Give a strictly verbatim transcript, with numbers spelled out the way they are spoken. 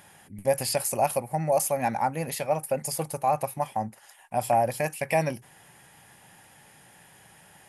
بيت الشخص الآخر، وهم أصلا يعني عاملين إشي غلط، فأنت صرت تتعاطف معهم. فعرفت، فكان